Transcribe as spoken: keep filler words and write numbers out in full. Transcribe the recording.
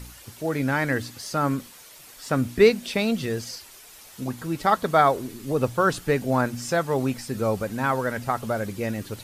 the forty-niners some some big changes. We, we talked about well, the first big one several weeks ago, but now we're going to talk about it again in totality.